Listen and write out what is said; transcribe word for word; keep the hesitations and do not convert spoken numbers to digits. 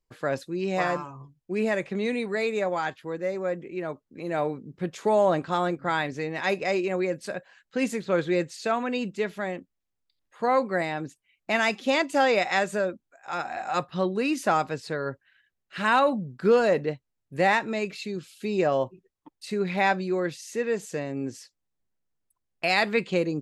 for us. We had wow. we had a community radio watch where they would, you know, you know, patrol and calling crimes. And I, I you know, we had so, police explorers. We had so many different programs. And I can't tell you, as a a, a police officer, how good that makes you feel to have your citizens advocating